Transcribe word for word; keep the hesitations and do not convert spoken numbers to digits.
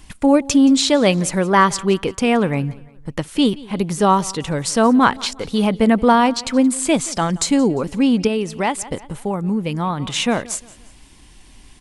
Fourteen shillings her last week at tailoring, but the feat had exhausted her so much that he had been obliged to insist on two or three days' respite before moving on to shirts.